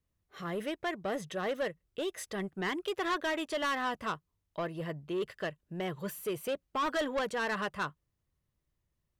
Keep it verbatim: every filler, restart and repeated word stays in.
Highway पर bus driver एक stuntman की तरह गाड़ी चला रहा था और यह देखकर मैं गुस्से से पागल हुआ जा रहा था।